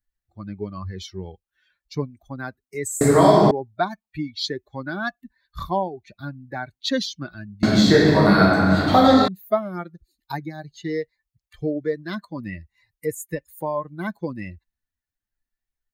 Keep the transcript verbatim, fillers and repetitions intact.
کنه گناهش رو، چون کند اصرار و بد پیشه کند، خاک اندر چشم اندیشه کند. حالا این فرد اگر که توبه نکنه، استغفار نکنه،